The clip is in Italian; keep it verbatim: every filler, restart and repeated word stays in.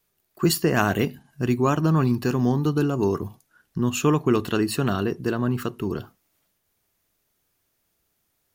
Queste aree riguardano l'intero mondo del lavoro, non solo quello tradizionale della manifattura.